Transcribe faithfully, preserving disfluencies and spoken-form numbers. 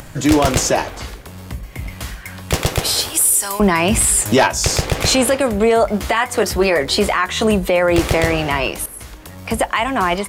do on set? She's so nice. Yes. She's like a real, that's what's weird. She's actually very, very nice. Because I don't know, I just